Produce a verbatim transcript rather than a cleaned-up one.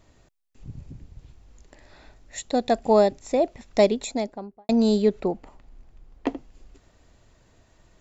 что такое цепь вторичной компании youtube